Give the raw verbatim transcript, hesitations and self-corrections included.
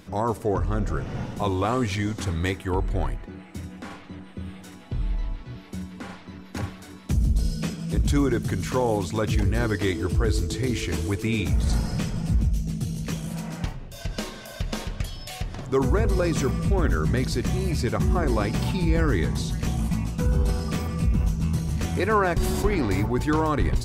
R four hundred allows you to make your point. Intuitive controls let you navigate your presentation with ease. The red laser pointer makes it easy to highlight key areas. Interact freely with your audience.